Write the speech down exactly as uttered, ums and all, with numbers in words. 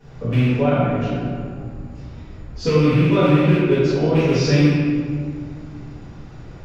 being flat nature. So in flat nature, it's always the same